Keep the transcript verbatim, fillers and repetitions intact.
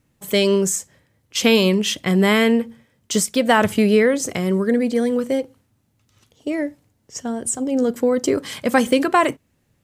things change, and then just give that a few years and we're going to be dealing with it here. So that's something to look forward to. If I think about it